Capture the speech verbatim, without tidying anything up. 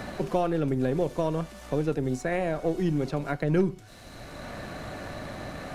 một con nên là mình lấy một con thôi. Còn bây giờ thì mình sẽ all in vào trong Akainu.